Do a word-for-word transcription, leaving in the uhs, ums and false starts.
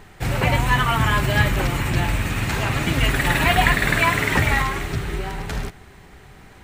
Ada sekarang kalau olahraga itu enggak. Enggak penting deh. Ada aktivitas ya.